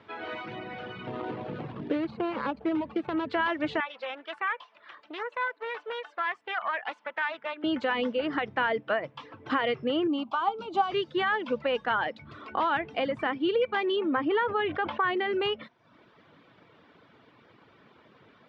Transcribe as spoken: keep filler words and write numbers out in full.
पेश है आज के मुख्य समाचार विशाली जैन के साथ। न्यू साउथ वेल्स में स्वास्थ्य और अस्पताल कर्मी जाएंगे हड़ताल पर। भारत ने नेपाल में जारी किया रुपए कार्ड और एलिसा हीली बनी महिला वर्ल्ड कप फाइनल में